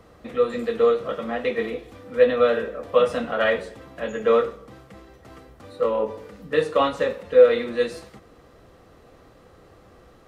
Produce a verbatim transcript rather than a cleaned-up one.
closing the doors automatically whenever a person arrives at the door. So this concept uh, uses